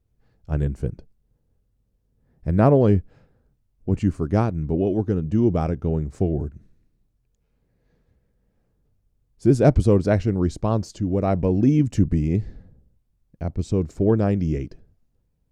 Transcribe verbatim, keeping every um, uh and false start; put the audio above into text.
an infant. And not only what you've forgotten, but what we're going to do about it going forward. So this episode is actually in response to what I believe to be episode four ninety-eight.